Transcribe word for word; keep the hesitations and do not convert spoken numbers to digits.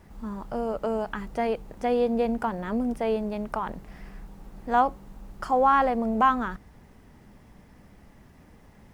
อ๋อเออเอออ่ะใจใจเย็นๆก่อนนะมึงใจเย็นๆก่อนแล้วเขาว่าอะไรมึงบ้างอ่ะ